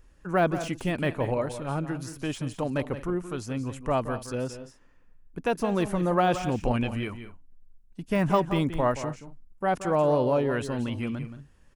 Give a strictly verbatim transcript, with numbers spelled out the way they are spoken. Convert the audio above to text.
Rabbits you can't make a horse. A hundred suspicions don't make a proof, as the English proverb says. But that's only from the rational point of view. You can't help being partial, for after all, a lawyer is only human.